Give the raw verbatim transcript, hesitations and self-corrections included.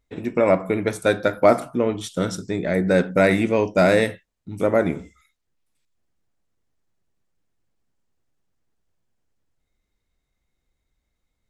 de ir para lá, porque a universidade está a quatro quilômetros de distância, tem, aí para ir e voltar é um trabalhinho.